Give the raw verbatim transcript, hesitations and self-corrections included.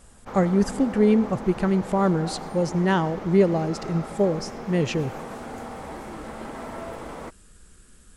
Our youthful dream of becoming farmers was now realized in fullest measure.